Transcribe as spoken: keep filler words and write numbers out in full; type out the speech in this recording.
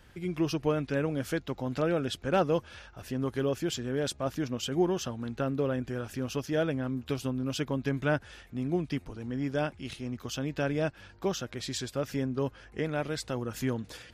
y que incluso pueden tener un efecto contrario al esperado, haciendo que el ocio se lleve a espacios no seguros, aumentando la integración social en ámbitos donde no se contempla ningún tipo de medida higiénico-sanitaria, cosa que sí se está haciendo en la restauración.